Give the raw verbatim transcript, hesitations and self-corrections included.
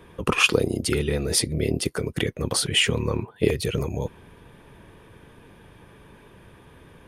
Прошла неделя на сегменте, конкретно посвященном ядерному